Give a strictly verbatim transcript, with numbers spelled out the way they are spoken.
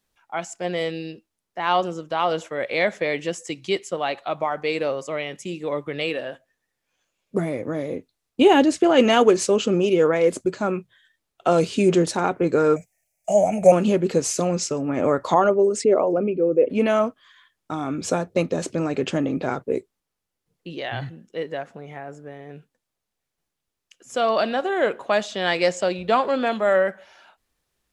are spending thousands of dollars for airfare just to get to like a Barbados or Antigua or Grenada. Right, right. Yeah, I just feel like now with social media, right, it's become a huger topic of, oh, I'm going here because so-and-so went, or Carnival is here, oh, let me go there, you know? Um, so I think that's been like a trending topic. Yeah, it definitely has been. So another question, I guess, so you don't remember